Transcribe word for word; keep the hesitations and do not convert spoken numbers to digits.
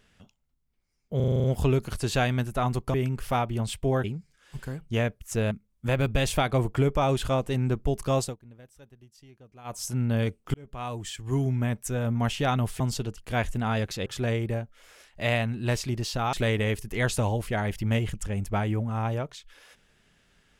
ongelukkig te zijn met het aantal camping Fabian Sporting. Okay. Je hebt, uh, we hebben best vaak over Clubhouse gehad in de podcast, ook in de wedstrijdeditie. Ik had laatst een uh, Clubhouse room met uh, Marciano Fransen dat hij krijgt in Ajax ex-leden. En Leslie de Sa, ex-leden, heeft het eerste half jaar heeft hij meegetraind bij Jong Ajax.